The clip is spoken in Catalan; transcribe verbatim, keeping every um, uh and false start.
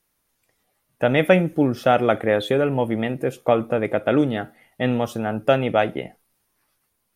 També va impulsar la creació del Moviment Escolta de Catalunya, en mossèn Antoni Batlle.